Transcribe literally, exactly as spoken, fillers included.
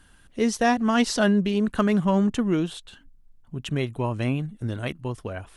"Is that my sunbeam coming home to roost?" which made Gauvain and the knight both laugh.